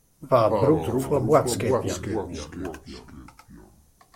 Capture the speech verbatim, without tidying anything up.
Wa it brûkt, roppe boadskipjen.